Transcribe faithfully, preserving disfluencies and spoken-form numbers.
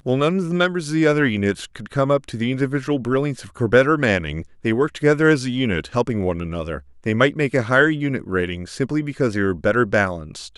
While none of the members of the other units could come up to the individual brilliance of Corbett or Manning, they worked together as a unit, helping one another. They might make a higher unit rating simply because they were better balanced.